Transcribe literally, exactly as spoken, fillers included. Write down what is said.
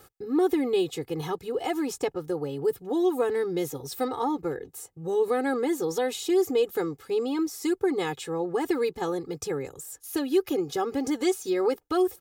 Mother Nature can help you every step of the way with Wool Runner Mizzles from Allbirds. Wool Runner Mizzles are shoes made from premium, supernatural, weather-repellent materials. So you can jump into this year with both